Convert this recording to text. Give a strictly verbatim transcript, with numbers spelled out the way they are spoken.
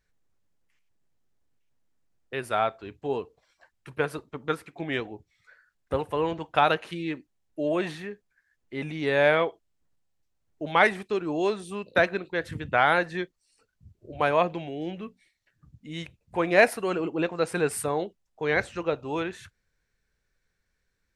Exato. E, pô, tu pensa, tu pensa que comigo. Estamos falando do cara que hoje ele é o mais vitorioso técnico em atividade, o maior do mundo, e conhece o o elenco da seleção, conhece os jogadores,